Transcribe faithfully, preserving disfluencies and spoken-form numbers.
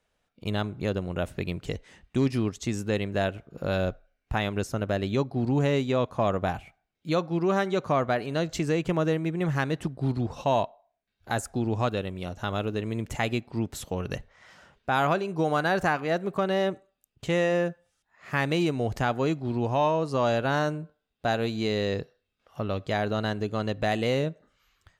اینم یادمون رفت بگیم که دو جور چیز داریم در پیام رسانه، بله، یا گروه یا کاربر، یا گروهن یا کاربر. اینا چیزایی که ما داریم میبینیم همه تو گروه ها، از گروه ها داره میاد، همه رو داریم میبینیم تگ گروپس خورده. به هر حال این گمانه رو تقویت میکنه که همه محتوای گروه ها ظاهراً برای حالا گردانندگان بله